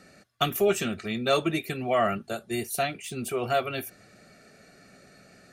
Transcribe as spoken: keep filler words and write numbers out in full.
Unfortunately, nobody can warrant that the sanctions will have an effect.